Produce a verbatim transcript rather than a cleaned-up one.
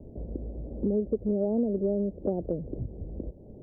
мультик милана вдвойне с папой